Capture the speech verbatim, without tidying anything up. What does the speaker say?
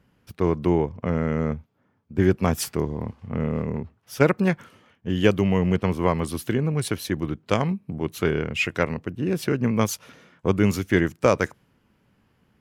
до дев'ятнадцятого серпня. Я думаю, ми там з вами зустрінемося, всі будуть там, бо це шикарна подія. Сьогодні в нас один з ефірів. Та, так